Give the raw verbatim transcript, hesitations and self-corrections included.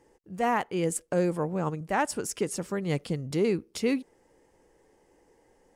That is overwhelming. That's what schizophrenia can do to you.